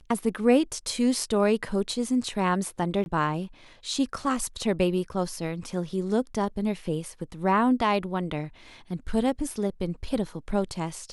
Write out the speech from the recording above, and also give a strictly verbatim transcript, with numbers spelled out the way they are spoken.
As the great two-story coaches and trams thundered by, she clasped her baby closer until he looked up in her face with round-eyed wonder and put up his lip in pitiful protest.